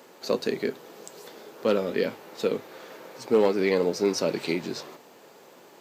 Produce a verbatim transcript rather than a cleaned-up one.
so I'll take it. But uh, yeah, so let's move on to the animals inside the cages.